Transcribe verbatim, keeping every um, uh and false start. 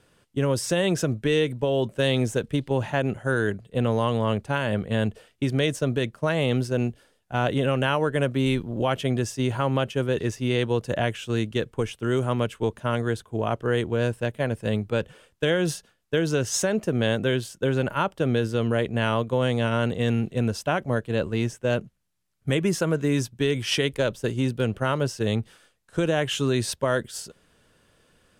you know, was saying some big, bold things that people hadn't heard in a long, long time. And he's made some big claims. And, uh, you know, now we're going to be watching to see how much of it is he able to actually get pushed through, how much will Congress cooperate with, that kind of thing. But there's there's a sentiment, there's there's an optimism right now going on in, in the stock market, at least, that maybe some of these big shakeups that he's been promising could actually spark